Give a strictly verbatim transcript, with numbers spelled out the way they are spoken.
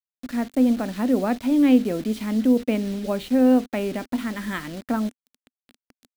คุณคะใจเย็นก่อนนะคะ หรือว่าถ้ายังไงเดี๋ยวดิฉันดูเป็น วอเชอร์ ไปรับประทานอาหารกลาง